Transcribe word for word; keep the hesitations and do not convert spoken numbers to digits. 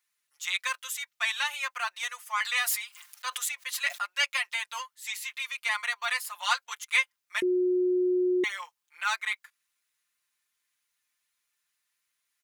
ਜੇਕਰ ਤੁਸੀਂ ਪਹਿਲਾਂ ਹੀ ਅਪਰਾਧੀਆਂ ਨੂੰ ਫੜ ਲਿਆ ਸੀ ਤਾਂ ਤੁਸੀਂ ਪਿਛਲੇ ਅੱਧੇ ਘੰਟੇ ਤੋਂ ਸੀਸੀਟੀਵੀ ਕੈਮਰੇ ਬਾਰੇ ਸਵਾਲ ਪੁੱਛ ਕੇ ਮੈਨੂੰ ਨਾਗਰਿਕ